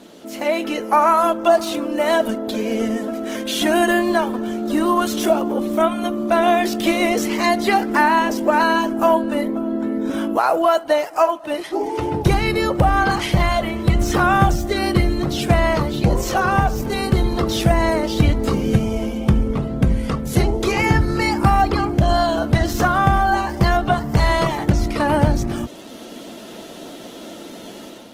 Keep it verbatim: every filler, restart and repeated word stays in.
Take it all, but you never give. Should've known you was trouble from the first kiss. Had your eyes wide open. Why were they open? Gave you all I had and you tossed it in the trash. You tossed it in the trash, you did. To give me all your love is all I ever ask, 'cause